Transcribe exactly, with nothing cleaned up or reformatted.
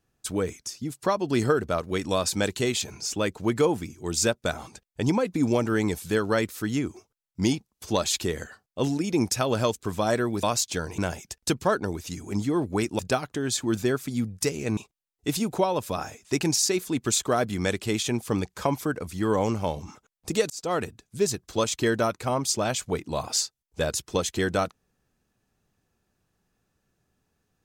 Weight. You've probably heard about weight loss medications like Wegovy or Zepbound, and you might be wondering if they're right for you. Meet PlushCare, a leading telehealth provider with Lost Journey Night to partner with you in your weight loss. Doctors who are there for you day and night. If you qualify, they can safely prescribe you medication from the comfort of your own home. To get started, visit plushcare.com slash weight loss. That's plushcare dot com.